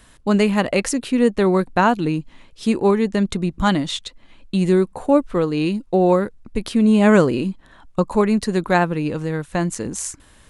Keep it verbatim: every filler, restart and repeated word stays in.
When they had executed their work badly, he ordered them to be punished, either corporally or pecuniarily, according to the gravity of their offenses.